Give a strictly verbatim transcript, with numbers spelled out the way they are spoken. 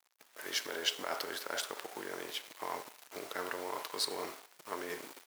elismerést, bátorítást kapok ugyanígy a munkámra vonatkozóan, ami